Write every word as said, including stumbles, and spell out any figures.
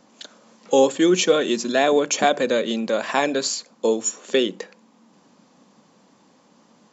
Our future is never trapped in the hands of fate.